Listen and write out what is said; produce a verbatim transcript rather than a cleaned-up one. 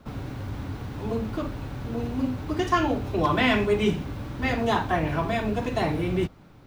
มึงก็มึงมึงมึงก็ช่างหัวแม่มึงไปดิแม่มึงอยากแต่งกับเขาแม่มึงก็ไปแต่งเองดิ